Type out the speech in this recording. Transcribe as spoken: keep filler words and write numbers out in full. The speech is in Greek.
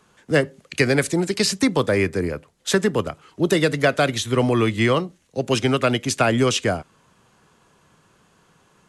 Ναι, και δεν ευθύνεται και σε τίποτα η εταιρεία του. Σε τίποτα. Ούτε για την κατάργηση δρομολογίων, όπως γινόταν εκεί στα Αλλιώσια.